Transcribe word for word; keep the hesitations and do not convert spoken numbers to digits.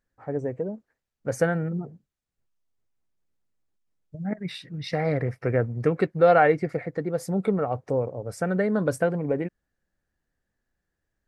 حاجه زي كده. بس انا انا أنا مش مش عارف بجد، انت ممكن تدور على اليوتيوب في الحته دي، بس ممكن من العطار اه، بس انا دايما بستخدم البديل.